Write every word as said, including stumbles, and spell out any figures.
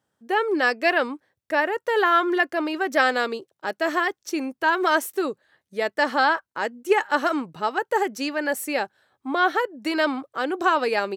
इदं नगरं करतलाम्लकमिव जानामि, अतः चिन्ता मास्तु, यतः अद्य अहं भवतः जीवनस्य महद्दिनम् अनुभावयामि।